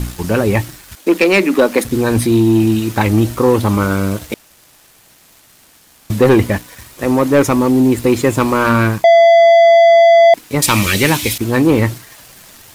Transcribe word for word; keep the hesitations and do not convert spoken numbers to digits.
udahlah ya. Ini kayaknya juga castingan si Time Micro sama model ya, Time Model sama Mini Station sama ya sama aja lah castingannya ya.